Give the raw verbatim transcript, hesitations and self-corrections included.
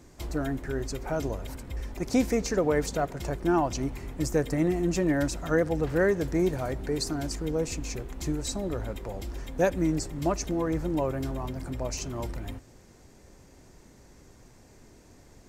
during periods of head lift. The key feature to WaveStopper technology is that Dana engineers are able to vary the bead height based on its relationship to a cylinder head bolt. That means much more even loading around the combustion opening.